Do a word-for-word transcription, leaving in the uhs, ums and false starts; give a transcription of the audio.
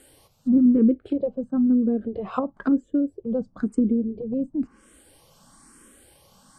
Neben der Mitgliederversammlung wären der Hauptausschuss und das Präsidium die wesentlichen